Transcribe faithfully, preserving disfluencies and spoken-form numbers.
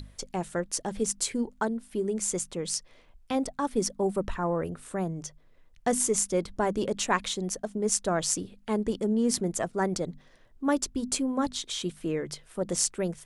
efforts of his two unfeeling sisters and of his overpowering friend. Assisted by the attractions of Miss Darcy and the amusements of London, might be too much, she feared, for the strength